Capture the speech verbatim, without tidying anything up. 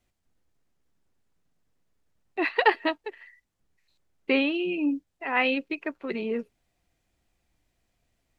Sim, aí fica por isso.